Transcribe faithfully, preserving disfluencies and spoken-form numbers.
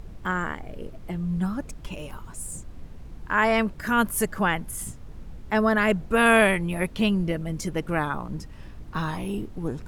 I am not chaos. I am consequence. And when I burn your kingdom into the ground, I will